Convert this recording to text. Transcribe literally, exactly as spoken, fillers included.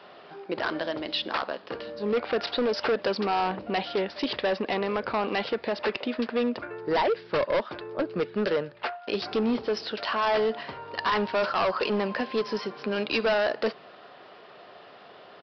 mit anderen Menschen arbeitet. Also mir gefällt es besonders gut, dass man neue Sichtweisen einnehmen kann, neue Perspektiven gewinnt. Live vor Ort und mittendrin. Ich genieße das total, einfach auch in einem Café zu sitzen und über das